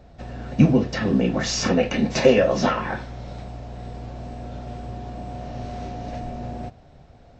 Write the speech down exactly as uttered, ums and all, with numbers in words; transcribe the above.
You will tell me where Sonic and Tails are.